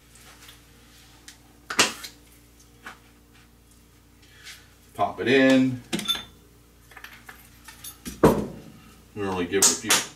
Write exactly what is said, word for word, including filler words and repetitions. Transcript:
Pop it in. We normally give it a few